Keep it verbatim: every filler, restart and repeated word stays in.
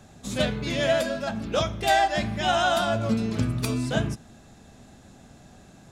Se pierda lo que dejaron nuestros ancestros.